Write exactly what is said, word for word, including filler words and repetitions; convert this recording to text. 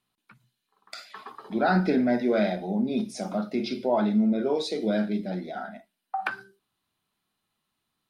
Durante il Medioevo Nizza partecipò alle numerose guerre italiane.